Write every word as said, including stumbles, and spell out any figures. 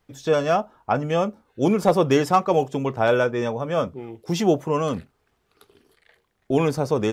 투자하냐 아니면 오늘 사서 내일 상한가 먹을 정보를 다 알아야 되냐고 하면 음. 구십오 퍼센트는 오늘 사서 내일